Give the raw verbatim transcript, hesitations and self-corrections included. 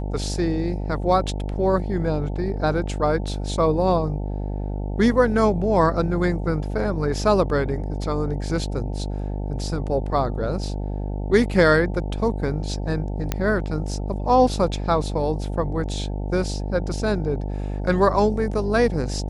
the sea, have watched poor humanity at its rights so long, we were no more a New England family celebrating its own existence and simple progress. We carried the tokens and inheritance of all such households from which this had descended, and were only the latest